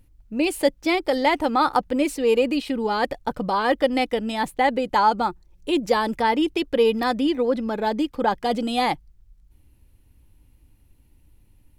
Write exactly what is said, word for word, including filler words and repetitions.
में सच्चैं कल्लै थमां अपने सवेरे दी शुरुआत अखबार कन्नै करने आस्तै बेताब आं। एह् जानकारी ते प्रेरणा दी रोजमर्रा दी खुराका जनेहा ऐ।